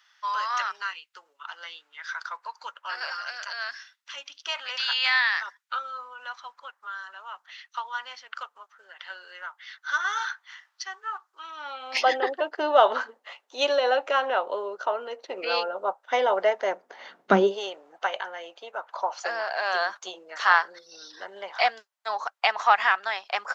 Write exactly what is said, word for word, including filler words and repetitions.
อ๋อ เปิดจำหน่ายตั๋ว อะไรอย่างเงี้ยค่ะ เขาก็กดอเอออนไลน์จากๆ ๆ ๆ ไทยทิกเก็ต ๆ อเุ๊ย ดเลยคี่ะ เหอมือะ นแบบ เออ แล้วเขากดมา แล้วแบบเขาว่า "เนี่ย ฉันกดมาเผื่อเธอ" แบบ ฮะ! ฉันแบบ อื้อฮือ วันนั้นก็คือแบบ กินเลยแล้วกันแบบ เออ เขานึกถึงเรา จริง แล้วแบบให้เราได้แบบไปเห็น ไปอะไรที่แบบขอบสเออ นามจริง ๆ อะๆ คค่ะ ่ะ อืม นั่นแหละคแอ่ะ ม หนู ข แอมขอถามหน่อย แอม ค